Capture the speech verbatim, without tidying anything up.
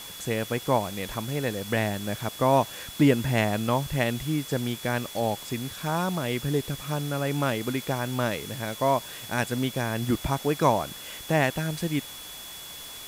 เซฟไว้ก่อนเนี่ยทำให้หลายๆแบรนด์นะครับก็เปลี่ยนแผนเนาะแทนที่จะมีการออกสินค้าใหม่ผลิตภัณฑ์อะไรใหม่บริการใหม่นะฮะก็อาจจะมีการหยุดพักไว้ก่อนแต่ตามสถิติ